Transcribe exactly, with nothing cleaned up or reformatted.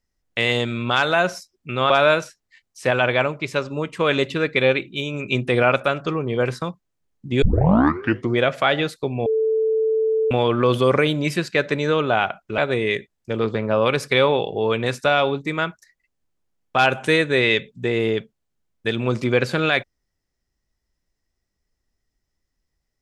eh, malas, no acabadas, se alargaron quizás mucho el hecho de querer in- integrar tanto el universo, dio que tuviera fallos como, como los dos reinicios que ha tenido la, la de, de los Vengadores, creo, o en esta última parte de, de, del multiverso en la